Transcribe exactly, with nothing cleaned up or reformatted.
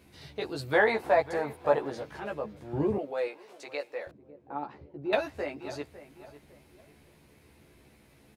It was very effective, but it was a kind of a brutal way to get there. Uh, the other thing is if